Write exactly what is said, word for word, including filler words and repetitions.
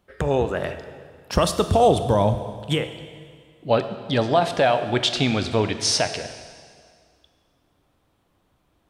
Bull there. Trust the polls, bro. Yeah. Well, you left out which team was voted second.